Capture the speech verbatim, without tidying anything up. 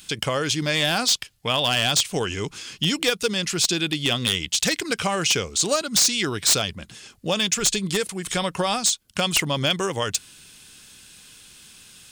cars, you may ask? Well, I asked for you. You get them interested at a young age. Take them to car shows. Let them see your excitement. One interesting gift we've come across comes from a member of our